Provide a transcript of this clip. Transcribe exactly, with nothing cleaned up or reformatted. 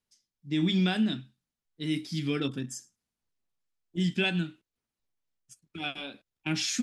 des wingman et qui volent en fait. Et ils planent. Euh, un chou